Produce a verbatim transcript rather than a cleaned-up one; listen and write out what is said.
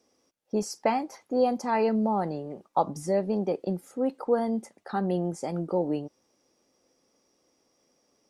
He spent the entire morning observing the infrequent comings and goings.